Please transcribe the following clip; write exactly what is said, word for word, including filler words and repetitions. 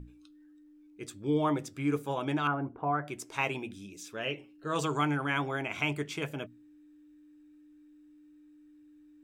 It's warm, it's beautiful. I'm in Island Park, it's Patty McGee's, right? Girls are running around wearing a handkerchief and a